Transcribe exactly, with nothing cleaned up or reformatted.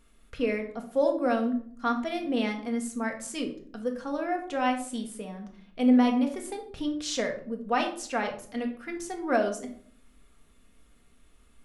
appeared a full-grown, confident man in a smart suit of the color of dry sea sand, in a magnificent pink shirt with white stripes and a crimson rose